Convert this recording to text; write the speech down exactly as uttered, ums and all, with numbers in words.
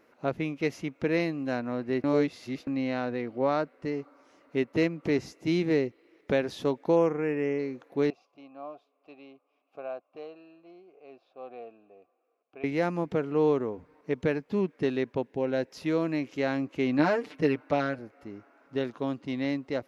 affinché si prendano decisioni adeguate e tempestive per soccorrere questi nostri fratelli e sorelle. Preghiamo per loro e per tutte le popolazioni che anche in altre parti del continente